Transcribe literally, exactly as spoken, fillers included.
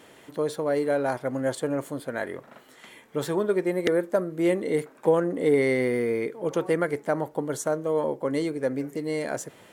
Todo eso va a ir a la remuneración de los funcionarios. Lo segundo que tiene que ver también es con eh, otro tema que estamos conversando con ellos, que también tiene